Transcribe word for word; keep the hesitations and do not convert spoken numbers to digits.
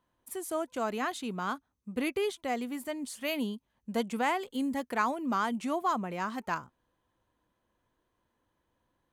ઓગણીસસો ચોર્યાશીમાં British television શ્રેણી the jewel in the ક્રાઉનમાં જોવા મળ્યા હતા.